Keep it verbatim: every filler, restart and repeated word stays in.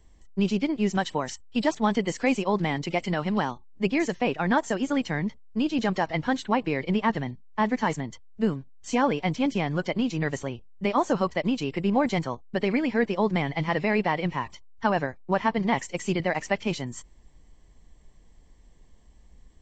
Niji didn't use much force, he just wanted this crazy old man to get to know him well. The gears of fate are not so easily turned. Niji jumped up and punched Whitebeard in the abdomen. Advertisement. Boom. Xiaoli and Tiantian looked at Niji nervously. They also hoped that Niji could be more gentle, but they really hurt the old man and had a very bad impact. However, what happened next exceeded their expectations.